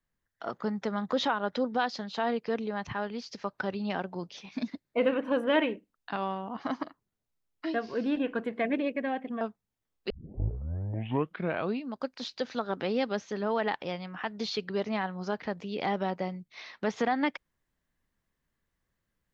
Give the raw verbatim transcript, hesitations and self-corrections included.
كنت منكوشة على طول بقى عشان شعري كيرلي، ما تحاوليش تفكريني ارجوكي. ايه ده، بتهزري؟ اه. طب قولي لي كنت بتعملي ايه كده وقت المدرسة؟ مذاكرة قوي، ما كنتش طفلة غبية، بس اللي هو لا يعني ما حدش يجبرني على المذاكرة دي ابدا. بس رنك